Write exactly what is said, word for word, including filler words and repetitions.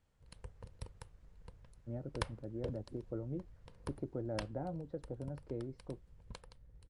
representativas de aquí de Colombia, y que pues la verdad muchas personas que he visto